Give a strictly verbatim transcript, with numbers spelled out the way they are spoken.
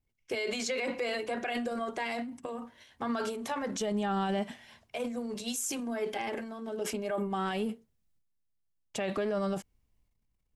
che dice che, pe- che prendono tempo. Mamma, Gintama è geniale, è lunghissimo, è eterno, non lo finirò mai. Cioè, quello non lo